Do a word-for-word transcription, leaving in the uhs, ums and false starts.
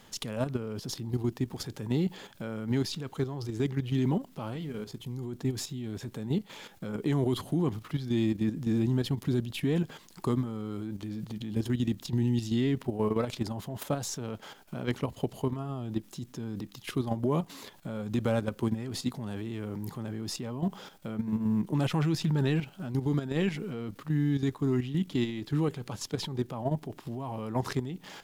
escalade, ça c'est une nouveauté pour cette année, euh, mais aussi la présence des aigles du Léman, pareil, euh, c'est une nouveauté aussi euh, cette année, euh, et on retrouve un peu plus des, des, des animations plus habituelles, comme euh, des, des, l'atelier des petits menuisiers, pour euh, voilà, que les enfants fassent euh, avec leurs propres mains euh, des, petites, euh, des petites choses en bois, euh, des balades à poney aussi qu'on avait, euh, qu'on avait aussi avant. Euh, on a changé aussi le manège, un nouveau manège, euh, plus écologique, et toujours avec la participation des parents pour pouvoir euh, l'entraîner.